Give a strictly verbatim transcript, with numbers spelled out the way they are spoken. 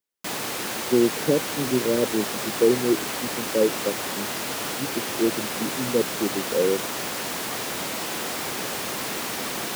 So kerzengerade, diese Bäume, die zum Wald wachsen, sieht es irgendwie unnatürlich aus.